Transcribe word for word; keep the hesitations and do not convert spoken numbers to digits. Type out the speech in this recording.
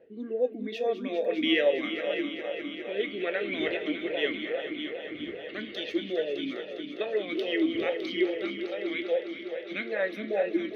กูรู้ว่ากูไม่ชอบรอคนเดียวอ่ะเฮ้ยกูมานั่งรอที่ตู้คนเดียวตั้งกี่ชั่วโมงอ่ะต้องรอคิวรับคิวตั้งร้อยโต๊ะพนักงานชั่วโมง